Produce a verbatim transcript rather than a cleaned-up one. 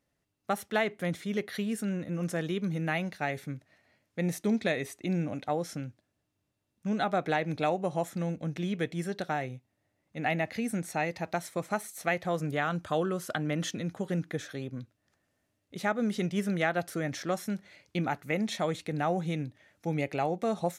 Was bleibt, wenn viele Krisen in unser Leben hineingreifen, wenn es dunkler ist, innen und außen? Nun aber bleiben Glaube, Hoffnung und Liebe, diese drei. In einer Krisenzeit hat das vor fast zweitausend Jahren Paulus an Menschen in Korinth geschrieben. Ich habe mich in diesem Jahr dazu entschlossen, im Advent schaue ich genau hin, wo mir Glaube, Hoffnung